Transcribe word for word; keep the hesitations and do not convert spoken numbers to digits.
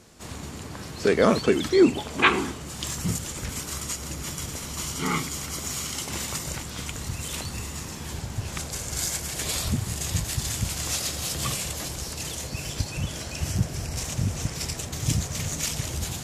It's like, I want to play with you.